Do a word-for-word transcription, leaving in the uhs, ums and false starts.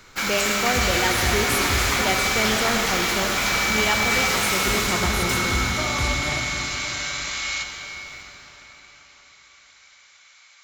বেংকৰ বেলাষ্ট্ৰিজ লেফটেঞ্জৰ অঞ্চল নিৰাপদে আছে বুলি ভবা হৈছিল।